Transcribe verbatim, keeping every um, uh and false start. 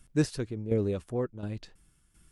This took him nearly a fortnight.